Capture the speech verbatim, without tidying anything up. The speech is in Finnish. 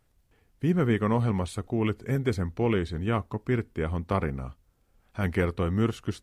Viime viikon ohjelmassa kuulit entisen poliisin Jaakko Pirttiahon tarinaa. Hän kertoi myrskystä